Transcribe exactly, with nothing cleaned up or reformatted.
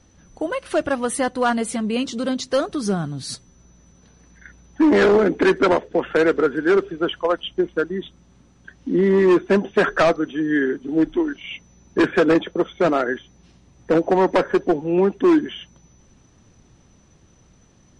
Como é que foi para você atuar nesse ambiente durante tantos anos? Sim, eu entrei pela Força Aérea Brasileira, fiz a escola de especialista e sempre cercado de, de muitos excelentes profissionais. Então, como eu passei por muitos